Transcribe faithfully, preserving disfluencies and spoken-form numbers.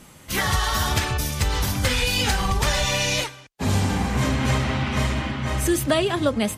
សួស្តីអស់លោកអ្នក